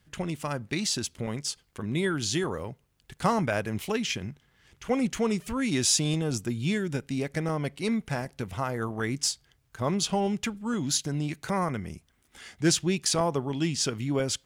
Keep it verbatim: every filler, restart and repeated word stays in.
twenty-five basis points from near zero to combat inflation, twenty twenty-three is seen as the year that the economic impact of higher rates comes home to roost in the economy. This week saw the release of U S